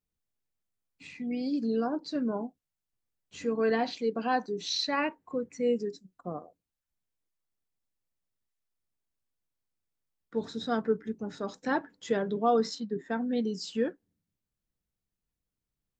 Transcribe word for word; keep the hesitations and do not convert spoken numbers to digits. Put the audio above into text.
Puis lentement, tu relâches les bras de chaque côté de ton corps pour que ce soit un peu plus confortable. Tu as le droit aussi de fermer les yeux